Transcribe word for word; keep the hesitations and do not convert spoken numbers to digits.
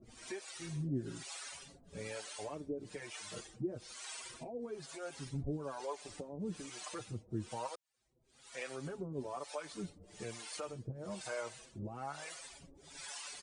fifty years. And a lot of dedication. But yes, always good to support our local farmers, even Christmas tree farmers. And remember, a lot of places in southern towns have live